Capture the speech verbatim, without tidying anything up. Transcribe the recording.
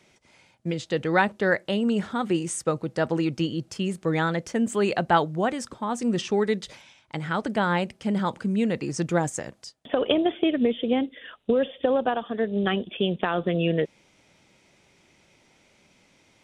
MSHDA Director Amy Hovey spoke with W D E T's Brianna Tinsley about what is causing the shortage and how the guide can help communities address it. So in the state of Michigan, we're still about one hundred nineteen thousand units